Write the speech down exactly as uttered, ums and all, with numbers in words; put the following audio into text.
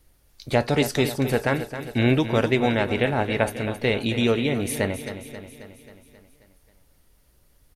Jatorrizko hizkuntzetan munduko erdigunea direla adierazten dute hiri horien izenek.